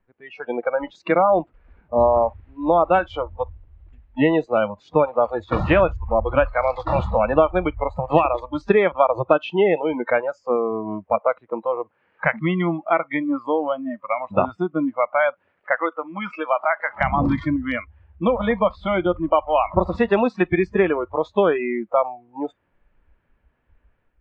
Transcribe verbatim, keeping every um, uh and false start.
Это еще один экономический раунд. Ну а дальше, вот, я не знаю, вот, что они должны сейчас делать, чтобы обыграть команду просто. Они должны быть просто в два раза быстрее, в два раза точнее, ну и, наконец, по тактикам тоже. Как минимум организованнее, потому что да. действительно не хватает какой-то мысли в атаках команды Kinguin. Ну, либо все идет не по плану. Просто все эти мысли перестреливают просто, и там...